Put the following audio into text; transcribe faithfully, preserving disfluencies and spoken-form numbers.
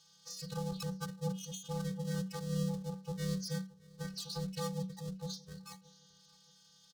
Si trova che il percorso storico del cammino portoghese verso San Carlo di Compostela.